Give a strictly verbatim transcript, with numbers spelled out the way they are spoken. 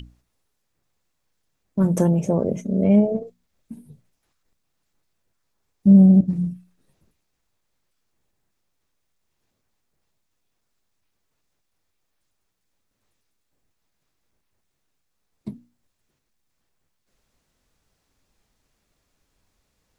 本当にそうですね。うん。